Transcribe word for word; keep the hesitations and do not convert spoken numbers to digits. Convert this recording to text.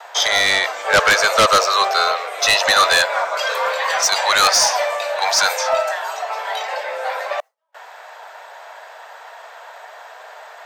și le-a prezentat, ați văzut, în cinci minute. Sunt curios cum sunt.